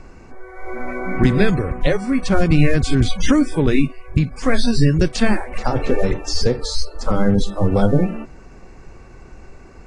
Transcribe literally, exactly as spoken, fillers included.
Remember, every time he answers truthfully, he presses in the tack. Calculate six times eleven.